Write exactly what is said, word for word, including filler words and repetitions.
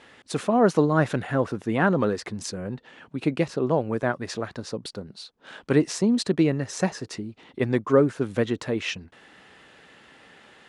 So far as the life and health of the animal is concerned, we could get along without this latter substance, but it seems to be a necessity in the growth of vegetation.